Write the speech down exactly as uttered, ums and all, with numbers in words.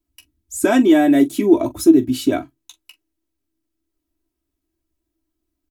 Saniya na kiwo a kusa da bishiya.